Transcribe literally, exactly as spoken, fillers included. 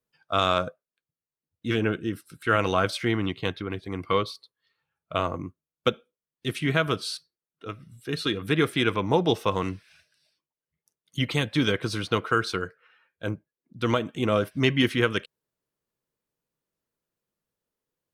Uh, even if, if you're on a live stream and you can't do anything in post. Um, but if you have a, a basically a video feed of a mobile phone, you can't do that because there's no cursor. And there might, you know, if maybe if you have the